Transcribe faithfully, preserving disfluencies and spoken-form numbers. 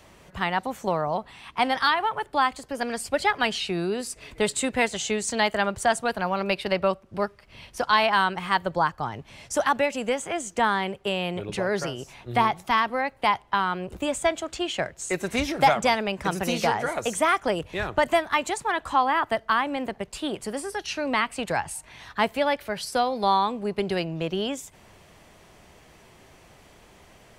Pineapple floral. And then I went with black just because I'm going to switch out my shoes. There's two pairs of shoes tonight that I'm obsessed with, and I want to make sure they both work. So I um, have the black on. So Alberti, this is done in Little Jersey. Mm-hmm. That fabric, that um, the Essential T-shirts. It's a T-shirt that fabric. Denim and Company it's a does. Dress. Exactly. Yeah. But then I just want to call out that I'm in the petite. So this is a true maxi dress. I feel like for so long we've been doing middies.